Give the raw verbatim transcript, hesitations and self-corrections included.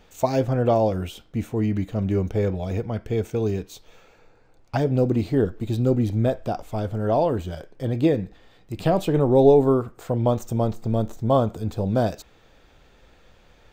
five hundred dollars before you become due and payable. I hit my pay affiliates. I have nobody here because nobody's met that five hundred dollars yet. And again, the accounts are going to roll over from month to month to month to month until met.